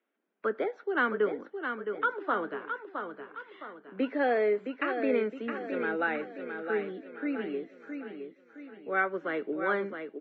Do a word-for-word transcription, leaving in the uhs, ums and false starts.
But that's what I'm but doing. That's what I'm doing. I'm a follow God. I'm a follow God. I'm a follow God. Because, because I've been in seasons in my life, in my life, previous, previous, where I was like one, like